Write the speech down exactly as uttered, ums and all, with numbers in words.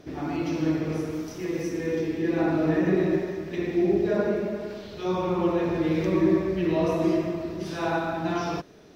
Amici, sia sljedeći tjedan dovedene, prikupljati dobro one prijedloge, milosti za našu